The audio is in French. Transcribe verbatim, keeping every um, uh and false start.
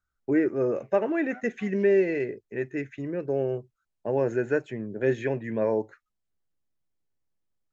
Oui, heu, apparemment, il était filmé il était filmé dans Ouarzazate, une région du Maroc.